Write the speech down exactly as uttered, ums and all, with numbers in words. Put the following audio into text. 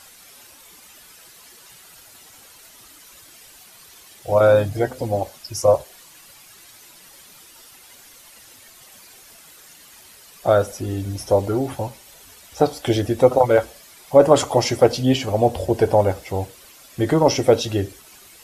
Ouais, exactement, c'est ça. Ah, c'est une histoire de ouf, hein. Ça, parce que j'étais tête en l'air. En fait, moi, je- quand je suis fatigué, je suis vraiment trop tête en l'air, tu vois. Mais que quand je suis fatigué.